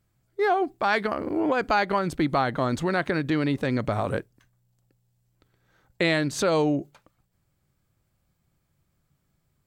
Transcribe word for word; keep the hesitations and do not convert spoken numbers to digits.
You know, bygone, we'll let bygones be bygones. We're not going to do anything about it. And so